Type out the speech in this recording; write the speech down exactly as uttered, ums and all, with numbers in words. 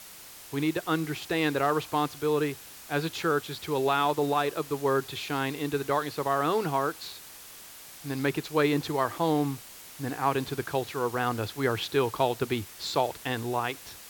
We need to understand that our responsibility as a church is to allow the light of the Word to shine into the darkness of our own hearts and then make its way into our home and then out into the culture around us. We are still called to be salt and light.